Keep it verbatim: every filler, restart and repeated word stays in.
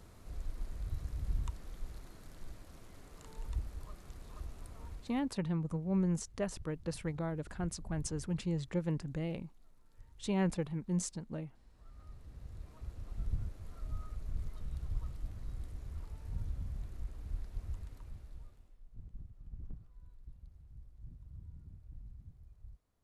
She answered him with a woman's desperate disregard of consequences when she is driven to bay. She answered him instantly.